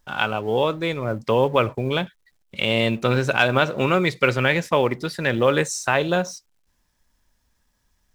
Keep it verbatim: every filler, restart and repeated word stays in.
a la botlane o al top o al jungla. Entonces, además, uno de mis personajes favoritos en el LoL es Sylas.